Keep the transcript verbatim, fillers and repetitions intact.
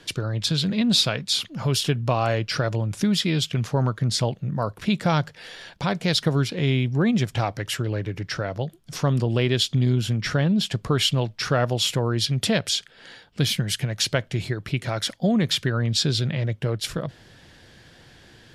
Experiences and Insights, hosted by travel enthusiast and former consultant Mark Peacock. The podcast covers a range of topics related to travel, from the latest news and trends to personal travel stories and tips. Listeners can expect to hear Peacock's own experiences and anecdotes from